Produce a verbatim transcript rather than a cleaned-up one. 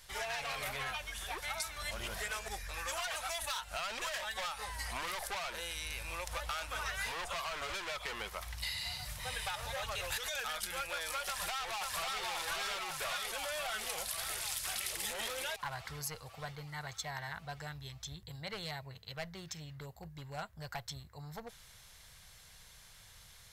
Abatuuze okubadde n'abakyala bagambye nti emmere yaabwe ebadde yitiridde okubbibwa nga kati omuvubuka